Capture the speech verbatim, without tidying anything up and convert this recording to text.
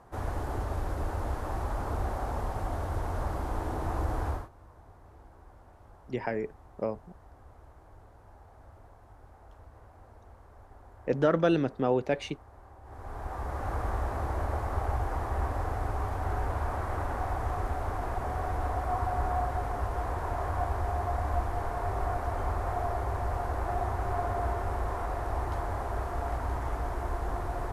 دي حقيقة. اه. الضربة اللي ما تموتكش.